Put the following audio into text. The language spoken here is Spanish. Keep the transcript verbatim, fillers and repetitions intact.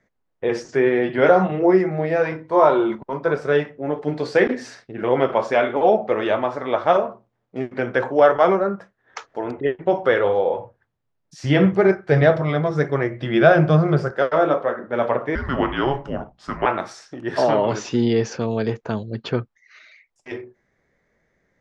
Este, yo era muy, muy adicto al Counter-Strike uno punto seis y luego me pasé al Go, pero ya más relajado. Intenté jugar Valorant por un tiempo, pero siempre tenía problemas de conectividad, entonces me sacaba de la, pra- de la partida y me baneaba por semanas. Y eso me Oh, molestó. sí, eso molesta mucho.